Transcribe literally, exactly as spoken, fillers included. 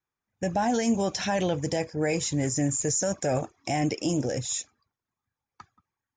The bilingual title of the decoration is in Sesotho and English.